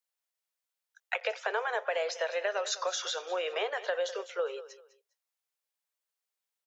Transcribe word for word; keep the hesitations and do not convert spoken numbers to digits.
Aquest fenomen apareix darrere dels cossos en moviment a través d'un fluid.